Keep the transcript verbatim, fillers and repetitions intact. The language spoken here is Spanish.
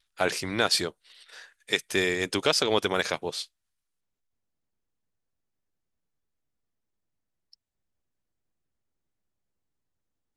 al gimnasio. Este, en tu caso, ¿cómo te manejas vos?